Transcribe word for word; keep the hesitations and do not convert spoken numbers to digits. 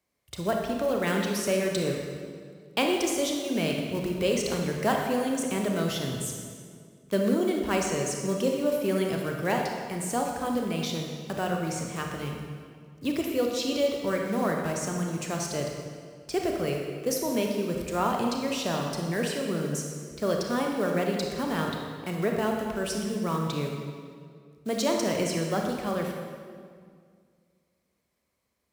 to what people around you say or do. Any decision you make will be based on your gut feelings and emotions. The moon in Pisces will give you a feeling of regret and self-condemnation about a recent happening. You could feel cheated or ignored by someone you trusted. Typically, this will make you withdraw into your shell to nurse your wounds till a time you are ready to come out and rip out the person who wronged you. Magenta is your lucky color.